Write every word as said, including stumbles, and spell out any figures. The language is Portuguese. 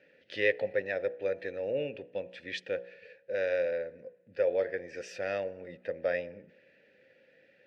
que é acompanhada pela Antena um do ponto de vista uh, da organização e também